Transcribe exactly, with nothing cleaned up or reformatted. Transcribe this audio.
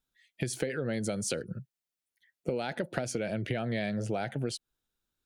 His fate remains uncertain. The lack of precedent and Pyongyang's lack of respect